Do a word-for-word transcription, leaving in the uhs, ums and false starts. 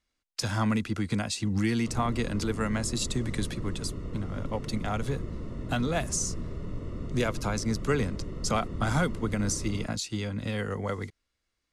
to how many people you can actually really target and deliver a message to, because people are just, you know, opting out of it, unless the advertising is brilliant. So I, I hope we're going to see actually an era where we